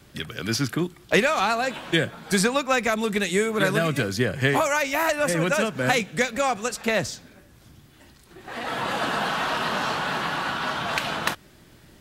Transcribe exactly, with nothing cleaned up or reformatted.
Yeah, man, this is cool. I know, I like Yeah. Does it look like I'm looking at you when yeah, I look now at it you? does, yeah. Hey. All right, yeah, that's hey, what what's it does. up, man? Hey, go, go up, let's kiss.